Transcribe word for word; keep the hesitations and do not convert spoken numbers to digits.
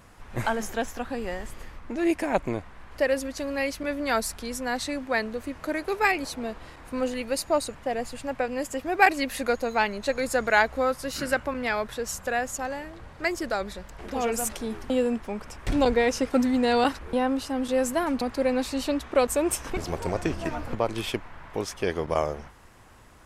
Ale stres trochę jest. Delikatny. Teraz wyciągnęliśmy wnioski z naszych błędów i korygowaliśmy w możliwy sposób. Teraz już na pewno jesteśmy bardziej przygotowani. Czegoś zabrakło, coś się zapomniało przez stres, ale będzie dobrze. Polski. Jeden punkt. Noga się podwinęła. Ja myślałam, że ja zdałam maturę na sześćdziesiąt procent. Z matematyki. Bardziej się polskiego bałem.